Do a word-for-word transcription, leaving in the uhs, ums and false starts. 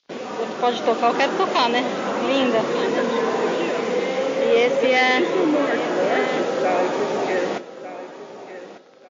Você pode tocar, eu quero tocar, né? Linda. E esse é...